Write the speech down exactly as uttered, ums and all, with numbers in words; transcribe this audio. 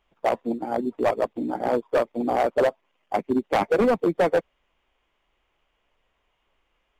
Kapunaa gitu, kapunaa, kapunaa, kalau akhirnya kakaknya apa itu kakak